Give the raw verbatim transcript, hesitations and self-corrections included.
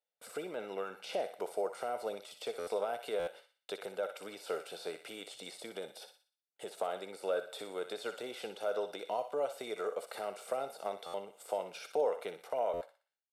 Freeman learned Czech before traveling to Czechoslovakia to conduct research as a PhD student. His findings led to a dissertation titled The Opera Theatre of Count Franz Anton von Spork in Prague,